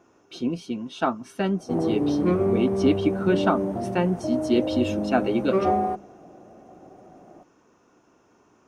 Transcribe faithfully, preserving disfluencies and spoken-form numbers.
平行上三级节蜱为节蜱科上三级节蜱属下的一个种。